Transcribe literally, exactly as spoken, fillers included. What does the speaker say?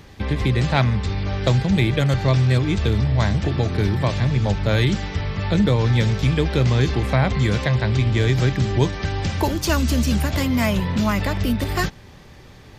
Trước khi đến thăm, Tổng thống Mỹ Donald Trump nêu ý tưởng hoãn cuộc bầu cử vào tháng mười một tới. Ấn Độ nhận chiến đấu cơ mới của Pháp giữa căng thẳng biên giới với Trung Quốc. Cũng trong chương trình phát thanh này, ngoài các tin tức khác,